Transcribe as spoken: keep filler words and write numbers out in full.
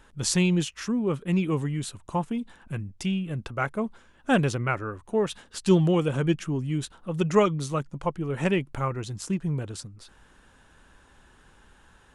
The same is true of any overuse of coffee and tea and tobacco, and as a matter of course, still more the habitual use of the drugs like the popular headache powders and sleeping medicines.